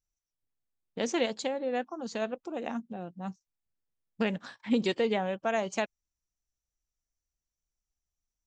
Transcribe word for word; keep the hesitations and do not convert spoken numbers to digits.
Ya sería chévere ir a conocer por allá, la verdad. Bueno, yo te llamé para echar